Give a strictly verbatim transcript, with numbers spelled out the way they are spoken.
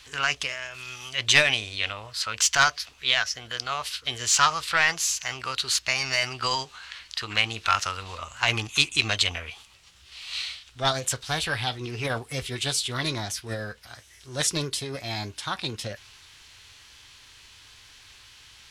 like um, a journey, you know. So it starts, yes, in the north, in the south of France, and go to Spain, then go to many parts of the world. I mean, I- imaginary. Well, it's a pleasure having you here. If you're just joining us, we're uh, listening to and talking to